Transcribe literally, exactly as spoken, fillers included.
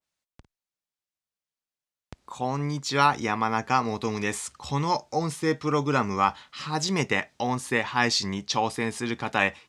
こんにちは、山中もとむです。この音声プログラムは初めて音声配信に挑戦する方へ